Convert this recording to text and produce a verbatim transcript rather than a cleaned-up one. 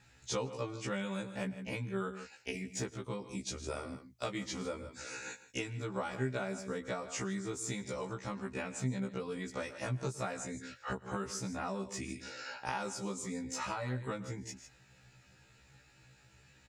jolt of adrenaline and anger, atypical each of them of each of them. In the Ride or Dies breakout, Cherise was seen to overcome her dancing inabilities by emphasizing her personality, as was the entire grunting team.